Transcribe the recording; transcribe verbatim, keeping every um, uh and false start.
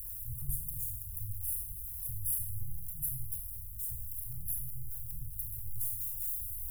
The consultation between the code for legal consumer to one-file cutting between relationships.